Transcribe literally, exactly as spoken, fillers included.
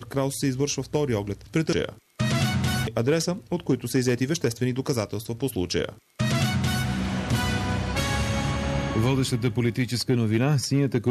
Краус се извършва втори оглед при търсея. Адреса, от които са иззети веществени доказателства по случая. Водещата политическа новина, синята